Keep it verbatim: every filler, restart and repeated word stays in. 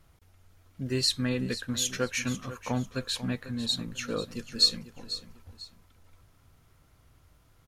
This made the construction of complex mechanisms relatively simple.